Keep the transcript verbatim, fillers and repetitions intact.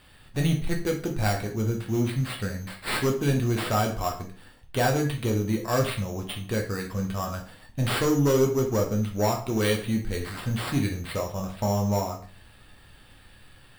Then he picked up the packet with its loosened strings, slipped it into his side pocket, gathered together the arsenal which should decorate Quintana, and so loaded with weapons walked away a few paces and seated himself on a fallen log.